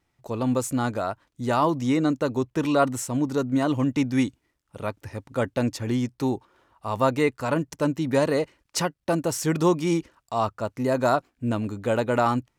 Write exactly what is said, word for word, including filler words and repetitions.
ಕೊಲಂಬಸ್ನಾಗ ಯಾವ್ದ್ ಏನಂತ ಗೊತ್ತಿರ್ಲಾರ್ದ್ ಸಮುದ್ರದ್ ಮ್ಯಾಲ್ ಹೊಂಟಿದ್ವಿ, ರಕ್ತ್ ಹೆಪ್ಗಟ್ಟಂಗ್ ಛಳೀಯಿತ್ತು. ಅವಾಗೇ ಕರೆಂಟ್ ತಂತಿ ಬ್ಯಾರೆ ಛಟ್ಟಂತ ಸಿಡ್ದ್ಹೋಗಿ ಆ ಕತ್ಲ್ಯಾಗ ನಮ್ಗ್ ಗಡಗಡಾಂತ್